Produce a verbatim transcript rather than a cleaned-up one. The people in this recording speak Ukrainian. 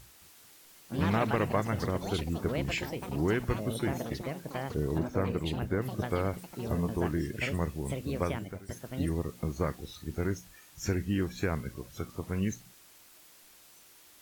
На барабанах грав Сергій Табущик, двоє перкусистів – Олександр Лобіденко та Анатолій Шмаргун, бас-гітарист Ігор Закус, гітарист Сергій Овсянников, саксофоніст